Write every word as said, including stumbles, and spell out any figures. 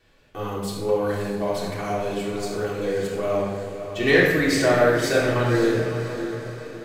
Um, some lower end, Boston College was around there as well. Generic three star, seven hundred.